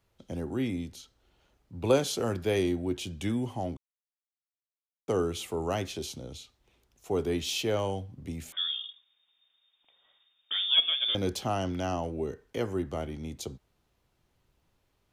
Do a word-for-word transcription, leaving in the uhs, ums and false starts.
And it reads, "Blessed are they which do hunger and thirst for righteousness, for they shall be filled." In a time now where everybody needs a